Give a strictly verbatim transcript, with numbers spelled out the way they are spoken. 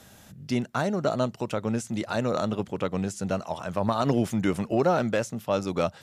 den ein oder anderen Protagonisten, die ein oder andere Protagonistin dann auch einfach mal anrufen dürfen oder im besten Fall sogar